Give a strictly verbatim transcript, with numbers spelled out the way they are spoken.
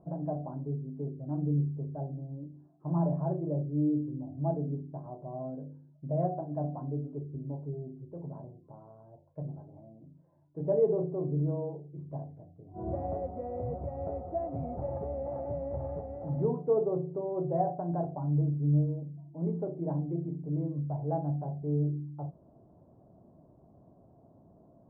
प्रियंका पांडे जी के जन्मदिन स्पेशल में हमारे हर दिल अजीज मोहम्मद अजीज साहब और दया शंकर पांडे जी के फिल्मों के गीतों के बारे में बात करने वाले हैं। तो चलिए दोस्तों वीडियो स्टार्ट करते हैं। यूँ तो दोस्तों दया शंकर पांडे जी ने उन्नीस सौ तिरानवे की फिल्म पहला नशा से